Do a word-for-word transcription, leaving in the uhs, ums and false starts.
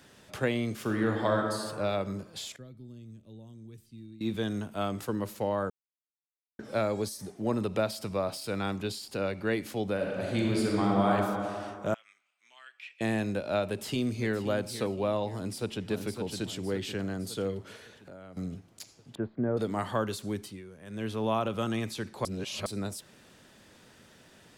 praying for your hearts, um, struggling along with you, even um, from afar. Uh, was one of the best of us, and I'm just uh, grateful that he was in my life. Uh, Mark and uh, the team here the team led here so well in such a difficult such a, situation, such a, and so um, just know that my heart is with you. And there's a lot of unanswered questions, and that's